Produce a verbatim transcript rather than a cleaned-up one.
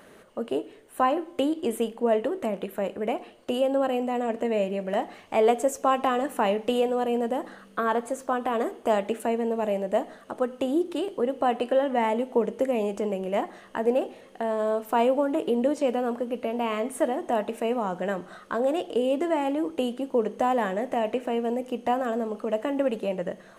Okay, five T is equal to thirty five. ഇവിടെ T എന്ന് പറയുന്നതാണ് അടുത്ത വേരിയബിൾ. എൽ എച്ച് എസ് പാർട്ടാണ് ഫൈവ് ടി എന്ന് പറയുന്നത്, ആർ എച്ച് എസ് പാർട്ടാണ് തേർട്ടി ഫൈവ് എന്ന് പറയുന്നത്. അപ്പോൾ ടിക്ക് ഒരു പർട്ടിക്കുലർ വാല്യൂ കൊടുത്തു കഴിഞ്ഞിട്ടുണ്ടെങ്കിൽ അതിനെ ഫൈവ് കൊണ്ട് ഇൻഡു ചെയ്താൽ നമുക്ക് കിട്ടേണ്ട ആൻസർ തേർട്ടി ഫൈവ് ആകണം. അങ്ങനെ ഏത് വാല്യൂ ടിക്ക് കൊടുത്താലാണ് തേർട്ടി ഫൈവ് എന്ന് കിട്ടാമെന്നാണ് നമുക്കിവിടെ കണ്ടുപിടിക്കേണ്ടത്.